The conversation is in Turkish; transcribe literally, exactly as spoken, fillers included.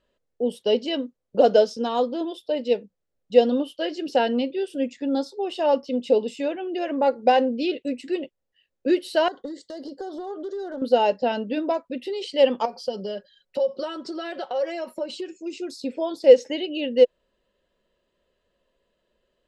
Ustacım, gadasını aldığım ustacım. Canım ustacım, sen ne diyorsun? Üç gün nasıl boşaltayım? Çalışıyorum diyorum. Bak ben değil üç gün, üç saat üç dakika zor duruyorum zaten. Dün bak bütün işlerim aksadı. Toplantılarda araya faşır fuşur sifon sesleri girdi.